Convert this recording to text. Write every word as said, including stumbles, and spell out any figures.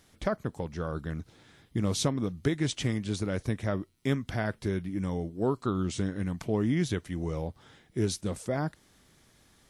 technical jargon, you know, some of the biggest changes that I think have impacted, you know, workers and employees, if you will, is the fact